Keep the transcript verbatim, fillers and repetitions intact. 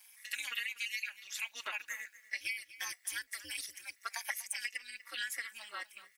इतनी उलझनी के लिए कि हम दूसरों को उतारते हैं। ये इतना अच्छा तो नहीं, तुम्हें पता कैसे चले कि मैं खुला सिर्फ मंगवाती हूँ।